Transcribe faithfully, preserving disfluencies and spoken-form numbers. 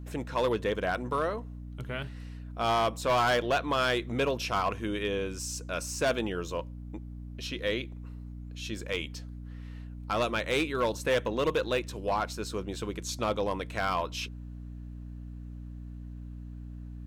in Color with David Attenborough. Okay. Uh, so I let my middle child, who is uh, seven years old, is she eight? She's eight. I let my eight-year-old stay up a little bit late to watch this with me so we could snuggle on the couch.